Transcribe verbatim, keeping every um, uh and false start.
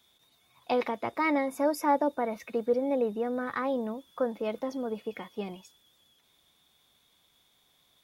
El katakana se ha usado para escribir en el idioma ainu con ciertas modificaciones.